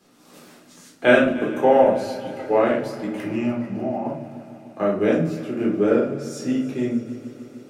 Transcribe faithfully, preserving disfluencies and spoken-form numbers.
And because the tribes declared war, I went to the well seeking